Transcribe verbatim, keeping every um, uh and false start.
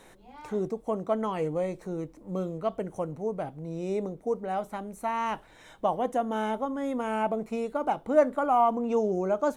คือทุกคนก็หน่อยเว้ยคือมึงก็เป็นคนพูดแบบนี้มึงพูดแล้วซ้ำซากบอกว่าจะมาก็ไม่มาบางทีก็แบบเพื่อนก็รอมึงอยู่แล้วก็